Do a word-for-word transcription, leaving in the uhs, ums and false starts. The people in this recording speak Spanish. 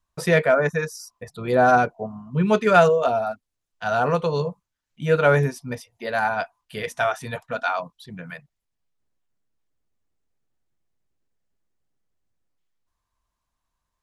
hacía que a veces estuviera con- muy motivado a, a darlo todo y otras veces me sintiera que estaba siendo explotado, simplemente.